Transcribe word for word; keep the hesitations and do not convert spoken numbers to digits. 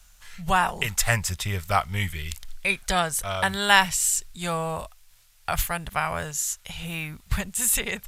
well intensity of that movie. It does, um, unless you're a friend of ours who went to see it